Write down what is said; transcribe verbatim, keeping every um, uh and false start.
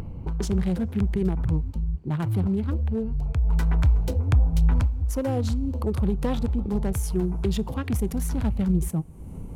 J'aimerais repulper ma peau, la raffermir un peu. Cela agit contre les taches de pigmentation et je crois que c'est aussi raffermissant.